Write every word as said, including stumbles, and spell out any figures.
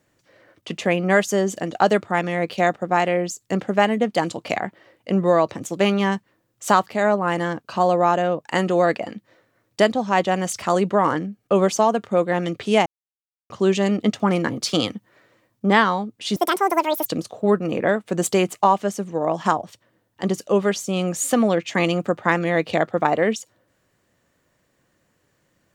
to train nurses and other primary care providers in preventative dental care in rural Pennsylvania, South Carolina, Colorado, and Oregon. Dental hygienist Kelly Braun oversaw the program in P A conclusion in twenty nineteen. Now, she's the Dental Delivery Systems Coordinator for the state's Office of Rural Health and is overseeing similar training for primary care providers.